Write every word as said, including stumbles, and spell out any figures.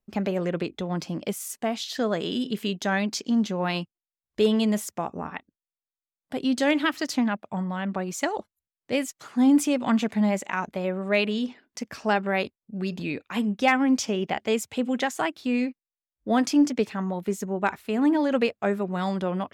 can be a little bit daunting, especially if you don't enjoy being in the spotlight. But you don't have to turn up online by yourself. There's plenty of entrepreneurs out there ready to collaborate with you. I guarantee that there's people just like you wanting to become more visible, but feeling a little bit overwhelmed or not